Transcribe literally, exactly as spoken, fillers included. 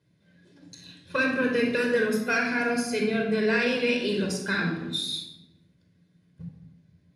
Fue protector de los pájaros, señor del aire y los campos.